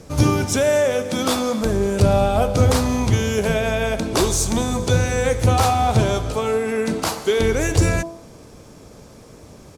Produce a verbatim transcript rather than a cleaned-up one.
तुझे दिल मेरा दंग है, हुस्न देखा है पर तेरे